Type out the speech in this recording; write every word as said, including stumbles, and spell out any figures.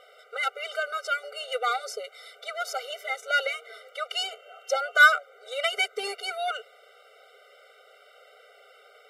मैं अपील करना चाहूंगी युवाओं से कि वो सही फैसला लें, क्योंकि जनता ये नहीं देखती है कि वो